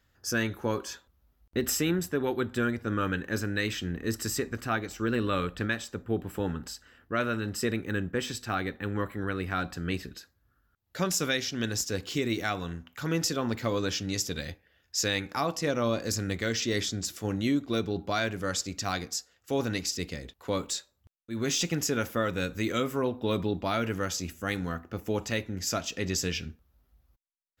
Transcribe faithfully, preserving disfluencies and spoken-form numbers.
saying, quote, "It seems that what we're doing at the moment as a nation is to set the targets really low to match the poor performance, rather than setting an ambitious target and working really hard to meet it." Conservation Minister Kiri Allen commented on the coalition yesterday, saying Aotearoa is in negotiations for new global biodiversity targets for the next decade. Quote, "We wish to consider further the overall global biodiversity framework before taking such a decision."